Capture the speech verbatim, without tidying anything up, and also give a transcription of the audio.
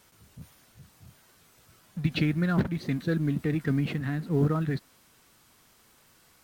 The chairman of the Central Military Commission has overall responsibility.